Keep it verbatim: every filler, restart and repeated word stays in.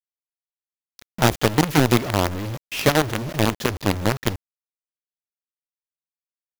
After leaving the army, Sheldon entered the marketing